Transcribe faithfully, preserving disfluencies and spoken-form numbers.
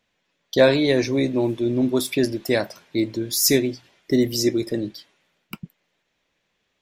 Carey a joué dans de nombreuses pièces de théâtre et de séries télévisées britanniques.